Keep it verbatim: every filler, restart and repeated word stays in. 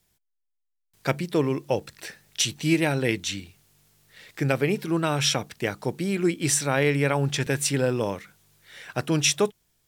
Capitolul opt. Citirea legii. Când a venit luna a șaptea, copiii lui Israel erau în cetățile lor. Atunci tot